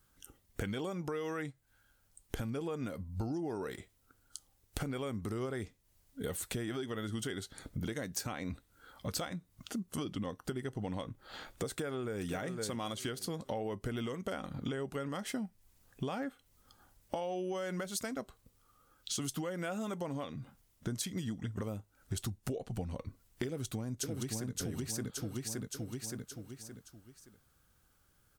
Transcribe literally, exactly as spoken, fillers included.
Penillion Brewery. Penillion Brewery. Penillion Brewery. Jeg, kan, jeg ved ikke, hvordan det skal udtales, men det ligger i Tegn. Og Tegn, det ved du nok, det ligger på Bornholm. Der skal øh, jeg, som Anders Fjeldsted og Pelle Lundberg, lave Brian Mørk Show live. Og øh, en masse stand-up. Så hvis du er i nærheden af Bornholm den tiende juli, ved du hvad? Hvis du bor på Bornholm, eller hvis du er en turist, turist, turist, turist, turist, turist, turist, turist,